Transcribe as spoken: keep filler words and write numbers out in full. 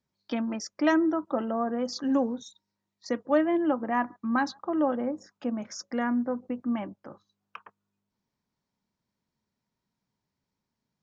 que mezclando colores luz se pueden lograr más colores que mezclando pigmentos.